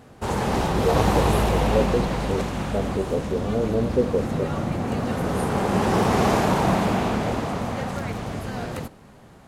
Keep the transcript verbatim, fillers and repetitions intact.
Computacionalmente complejo.